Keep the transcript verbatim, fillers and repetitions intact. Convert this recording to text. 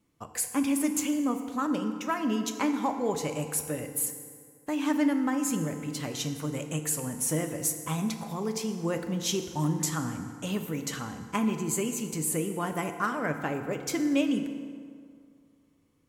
and has a team of plumbing, drainage and hot water experts. They have an amazing reputation for their excellent service and quality workmanship on time, every time, and it is easy to see why they are a favourite to many people.